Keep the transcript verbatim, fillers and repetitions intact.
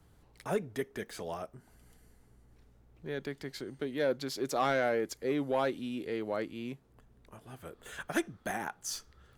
I like Dick Dicks a lot. Yeah, Dick Dicks. But yeah, just it's I I. It's A Y E A Y E. I love it. I like Bats.